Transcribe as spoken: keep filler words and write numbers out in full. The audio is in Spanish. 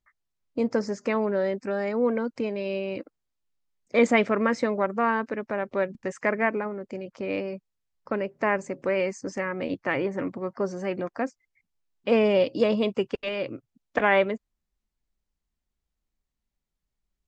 Y entonces que uno dentro de uno tiene esa información guardada, pero para poder descargarla uno tiene que conectarse, pues, o sea, meditar y hacer un poco de cosas ahí locas. Eh, y hay gente que trae